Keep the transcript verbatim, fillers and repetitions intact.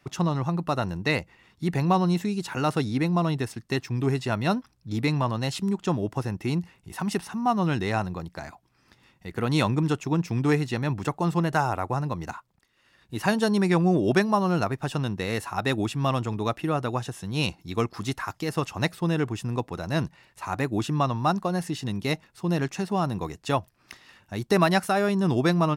오천 원을 환급받았는데 이 백만 원이 수익이 잘 나서 이백만 원이 됐을 때 중도 해지하면 이백만 원에 십육 점 오 퍼센트인 삼십삼만 원을 내야 하는 거니까요. 그러니 연금저축은 중도에 해지하면 무조건 손해다라고 하는 겁니다. 이 사연자님의 경우 오백만 원을 납입하셨는데 사백오십만 원 정도가 필요하다고 하셨으니 이걸 굳이 다 깨서 전액 손해를 보시는 것보다는 사백오십만 원만 꺼내 쓰시는 게 손해를 최소화하는 거겠죠. 이때 만약 쌓여있는 오백만 원